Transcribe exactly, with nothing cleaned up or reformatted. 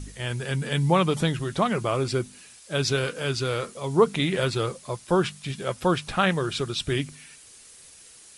And, and and one of the things we were talking about is that as a as a, a rookie, as a, a first a first timer, so to speak,